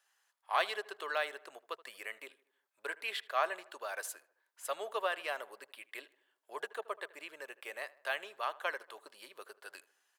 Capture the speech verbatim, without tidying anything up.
ஆயிரத்து தொள்ளாயிரத்து முப்பத்தி இரண்டில் பிரிட்டிஷ் காலனித்துவ அரசு சமூக வாரியான ஒதுக்கீட்டில் ஒடுக்கப்பட்ட பிரிவினருக்கென தனி வாக்காளர் தொகுதியை வகுத்தது.